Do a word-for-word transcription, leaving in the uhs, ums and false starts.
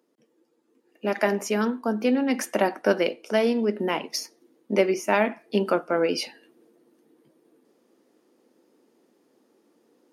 La canción contiene un extracto de "Playing with Knives" de Bizarre Incorporation.